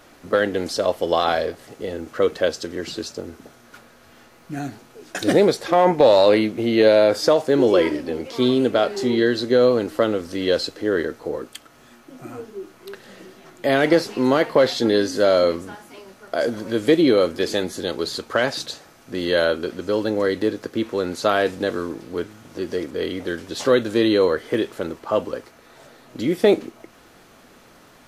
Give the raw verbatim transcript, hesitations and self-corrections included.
burned himself alive in protest of your system? None. His name was Tom Ball. He, he uh, self-immolated in Keene about two years ago in front of the uh, Superior Court. Wow. And I guess my question is, uh, uh, the video of this incident was suppressed. The, uh, the the building where he did it, the people inside never would, they, they, they either destroyed the video or hid it from the public. Do you think